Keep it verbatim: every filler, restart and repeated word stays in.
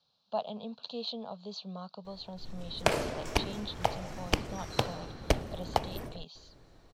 But an implication of this remarkable transformation is that change in tempo is not third, but a steady pace.